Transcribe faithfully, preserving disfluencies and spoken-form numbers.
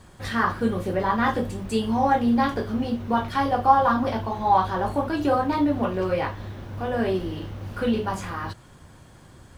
ค่ะคือหนูเสียเวลาหน้าตึกจริงๆเพราะวันนี้หน้าตึกเขามีวัดไข้แล้วก็ล้างมือแอลกอฮอล์ค่ะแล้วคนก็เยอะแน่นไปหมดเลยอ่ะก็เลยขึ้นลิฟต์มาช้า